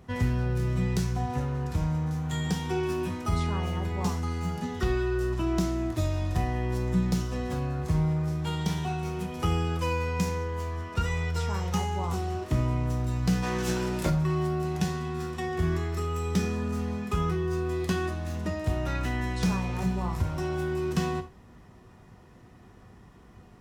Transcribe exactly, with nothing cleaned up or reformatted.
Triad walk. Triad walk. Triad walk.